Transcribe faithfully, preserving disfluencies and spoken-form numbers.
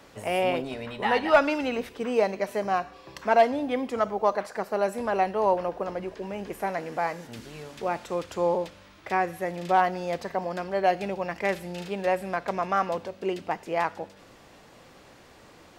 eh, mwenyewe ni dada. Unajua mimi nilifikiria nikasema mara nyingi mtu unapokuwa katika swala zima la ndoa unakuwa na majukumu mengi sana nyumbani. Ndio. Watoto, kazi za nyumbani, hata kama una mdada lakini kuna kazi nyingine lazima kama mama utaplay part yako.